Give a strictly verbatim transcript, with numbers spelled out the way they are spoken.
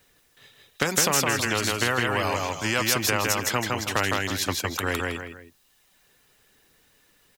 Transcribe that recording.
Ben Saunders knows very well the ups and downs that come with trying to do something great.